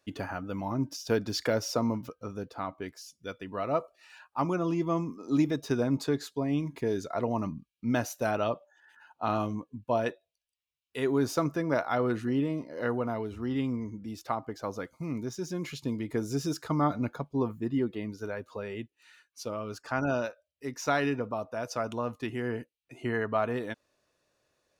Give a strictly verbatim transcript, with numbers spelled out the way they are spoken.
to have them on to discuss some of, of the topics that they brought up. I'm going to leave them, leave it to them to explain because I don't want to mess that up. Um, but it was something that I was reading, or when I was reading these topics, I was like, hmm, this is interesting because this has come out in a couple of video games that I played. So I was kind of excited about that. So I'd love to hear, hear about it. And